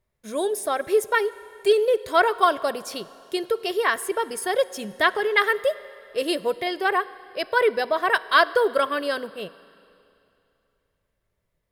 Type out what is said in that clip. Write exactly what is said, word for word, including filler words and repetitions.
Room service ପାଇଁ ତିନି ଥର କଲ୍ କରିଛି, କିନ୍ତୁ କେହି ଆସିବା ବିଷୟରେ ଚିନ୍ତା କରିନାହାନ୍ତି। ଏହି ହୋଟେଲ୍ ଦ୍ୱାରା ଏପରି ବ୍ୟବହାର ଆଦୌ ଗ୍ରହଣୀୟ ନୁହେଁ।